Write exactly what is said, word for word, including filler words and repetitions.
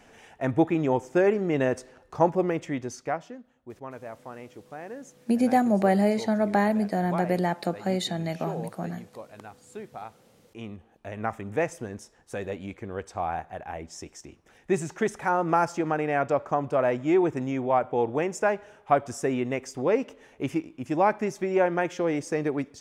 and booking your thirty minute complimentary discussion with one of our financial planners. می‌دیدم موبایل‌هایشان را برمی‌دارند و به لپتاپ‌هایشان نگاه می‌کنند. enough investments so that you can retire at age sixty. This is Chris Carr, master your money now dot com dot a u with a new Whiteboard Wednesday. Hope to see you next week. If you, if you like this video, make sure you send it with